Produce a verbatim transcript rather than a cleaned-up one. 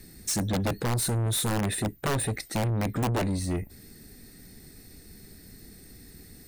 Ces deux dépenses ne sont en effet pas affectées mais globalisées.